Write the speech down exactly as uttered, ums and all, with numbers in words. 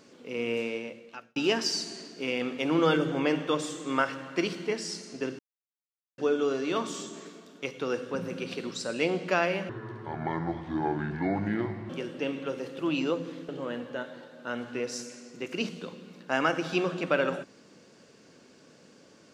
eh, Abdías, eh, en uno de los momentos más tristes del pueblo de Dios, esto después de que Jerusalén cae a manos de Babilonia y el templo es destruido en noventa antes de Cristo. Además dijimos que para los